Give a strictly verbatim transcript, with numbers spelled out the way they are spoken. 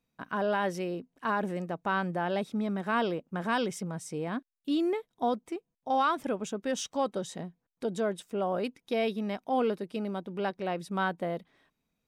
αλλάζει άρδιν τα πάντα, αλλά έχει μια μεγάλη, μεγάλη σημασία, είναι ότι ο άνθρωπος ο οποίος σκότωσε τον George Floyd και έγινε όλο το κίνημα του Black Lives Matter